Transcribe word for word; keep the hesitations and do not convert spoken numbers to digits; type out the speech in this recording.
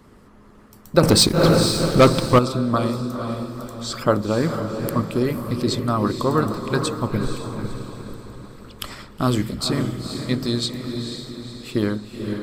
That is it. That was in my hard drive. Okay, it is now recovered. Let's open it. As you can see, it is here.